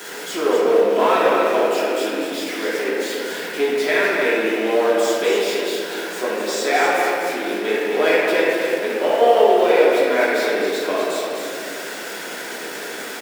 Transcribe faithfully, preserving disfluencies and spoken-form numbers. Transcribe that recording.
sort of a monoculture to these trades, contaminating large spaces from the south through the mid-Atlantic and all the way up to Madison, Wisconsin.